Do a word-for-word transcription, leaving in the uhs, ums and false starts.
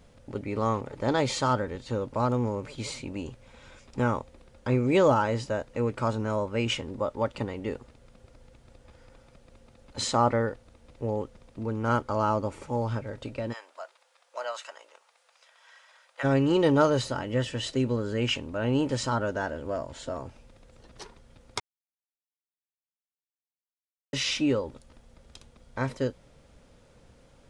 would be longer. Then I soldered it to the bottom of a P C B. Now, I realized that it would cause an elevation, but what can I do? The solder will would not allow the full header to get in, but what else can I do? Now I need another side just for stabilization, but I need to solder that as well, so the shield after